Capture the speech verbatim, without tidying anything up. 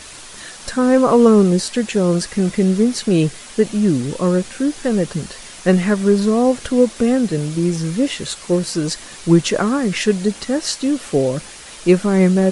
Time alone, Mister Jones, can convince me that you are a true penitent, and have resolved to abandon these vicious courses, which I should detest you for, if I met